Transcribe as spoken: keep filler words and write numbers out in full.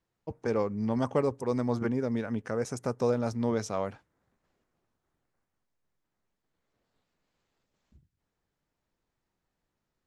pero no me acuerdo por dónde hemos venido. Mira, mi cabeza está toda en las nubes ahora.